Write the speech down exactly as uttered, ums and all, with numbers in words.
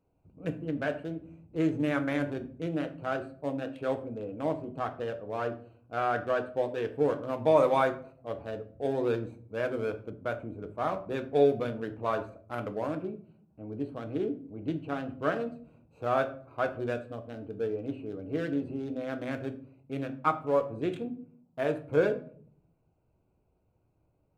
lithium battery is now mounted in that case on that shelf in there, nicely tucked out the way. Uh, great spot there for it. And by the way, I've had all of these, out of the, the batteries that have failed, they've all been replaced under warranty. And with this one here, we did change brands, so hopefully that's not going to be an issue. And here it is here now mounted in an upright position as per